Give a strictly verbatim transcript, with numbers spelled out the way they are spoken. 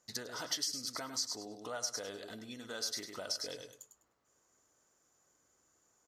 at Hutchesons Grammar School, Glasgow, and the University of Glasgow.